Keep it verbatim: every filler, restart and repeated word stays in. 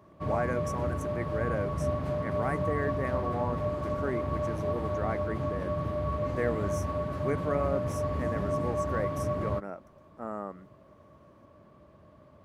white oaks on it, some big red oaks. And right there down along the creek, which is a little dry creek bed, there was whip rubs and there was little scrapes going up. Um,